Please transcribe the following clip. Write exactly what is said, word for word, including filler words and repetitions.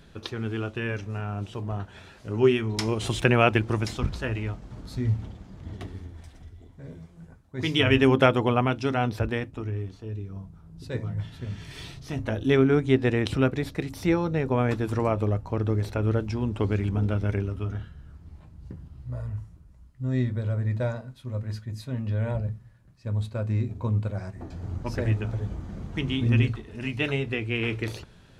L'azione della Terna, insomma, voi sostenevate il professor Serio? Sì. Eh, Quindi avete votato con la maggioranza D'Ettore, Serio? Serio, sì. Senta, le volevo chiedere sulla prescrizione come avete trovato l'accordo che è stato raggiunto per il mandato al relatore? Ma noi per la verità sulla prescrizione in generale siamo stati contrari. Ho sempre. capito. Quindi, Quindi ritenete che... che...